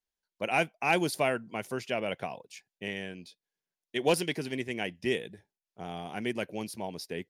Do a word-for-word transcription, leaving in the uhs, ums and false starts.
But I I was fired my first job out of college, and it wasn't because of anything I did. Uh, I made like one small mistake,